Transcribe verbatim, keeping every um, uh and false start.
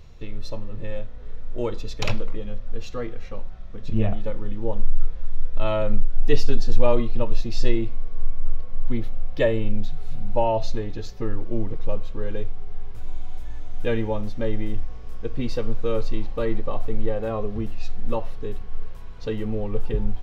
be with some of them here, or it's just going to end up being a, a straighter shot, which again yeah. you don't really want. Um, distance as well, you can obviously see we've gained vastly just through all the clubs really. The only ones maybe the P seven thirties bladed, but I think yeah they are the weakest lofted, so you're more looking